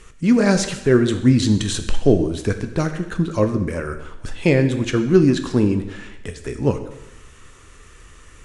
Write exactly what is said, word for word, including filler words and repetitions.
You ask if there is reason to suppose that the doctor comes out of the matter with hands which are really as clean as they look.